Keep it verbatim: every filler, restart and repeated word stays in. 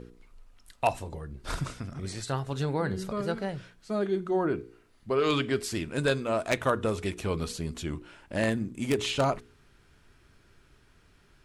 Awful Gordon. He was just awful Jim Gordon. It's, it's, not, it's okay. It's not a good Gordon. But it was a good scene. And then uh, Eckhart does get killed in this scene, too. And he gets shot